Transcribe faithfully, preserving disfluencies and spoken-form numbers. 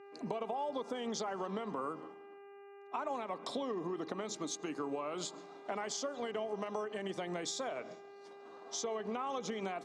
But of all the things I remember, I don't have a clue who the commencement speaker was, and I certainly don't remember anything they said. So acknowledging that